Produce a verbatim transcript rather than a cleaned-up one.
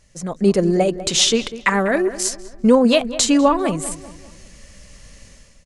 does not need a leg to shoot arrows, nor yet two eyes.